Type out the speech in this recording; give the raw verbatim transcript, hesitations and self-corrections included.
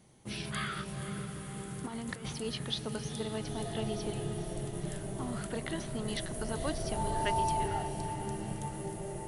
Маленькая свечка, чтобы согревать моих родителей. Ох, прекрасный Мишка, позаботься о моих родителях.